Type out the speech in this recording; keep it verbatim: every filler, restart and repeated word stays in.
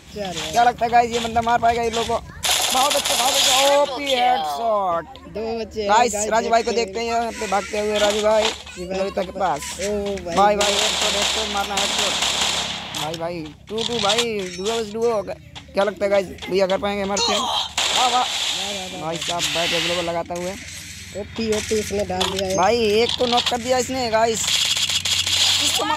क्या लगता है गाइस ये बंदा मार पाएगा इन लोगों को? बहुत अच्छा बहुत अच्छा ओपी हेडशॉट। दो बच्चे गाइस राजू भाई को देखते हैं यहाँ पे भागते हुए राजू भाई ललिता के पास। भाई भाई हेडशॉट हेडशॉट मारना हेडशॉट भाई भाई टू टू भाई डुओ बस डुओ। क्या लगता है गाइस भैया कर पाएंगे हमारे फ्रेंड? वाह वाह भाई साहब बैट एक लोगों लगाता हुए ओपी ओपी इसने डाल दिया है भाई। एक तो नॉक कर दिया इसने गाइस। इसको